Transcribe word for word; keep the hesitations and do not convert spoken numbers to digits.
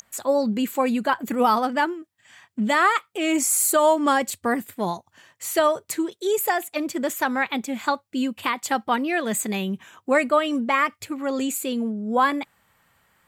old before you got through all of them. That is so much birthful. So to ease us into the summer and to help you catch up on your listening, we're going back to releasing one